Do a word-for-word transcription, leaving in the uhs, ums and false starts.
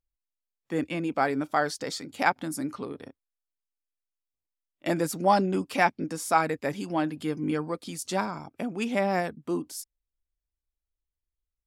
than anybody in the fire station, captains included. And this one new captain decided that he wanted to give me a rookie's job. And we had boots